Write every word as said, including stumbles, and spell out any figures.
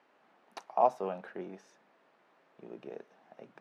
also increase, you would get a